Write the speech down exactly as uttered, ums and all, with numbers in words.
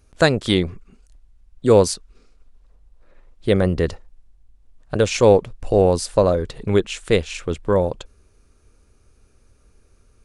Thank you. Yours," he amended, and a short pause followed in which fish was brought.